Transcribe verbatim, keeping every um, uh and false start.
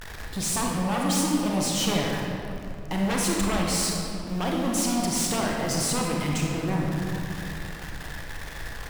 He sat nervously in his chair, and once or twice might have been seen to start as a servant entered the room.